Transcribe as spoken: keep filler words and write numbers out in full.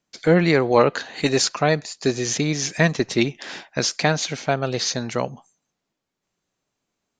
In his earlier work, he described the disease entity as cancer family syndrome.